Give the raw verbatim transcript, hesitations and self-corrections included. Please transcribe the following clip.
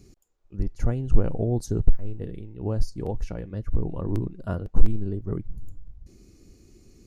The trains were also painted in West Yorkshire Metro maroon and cream livery.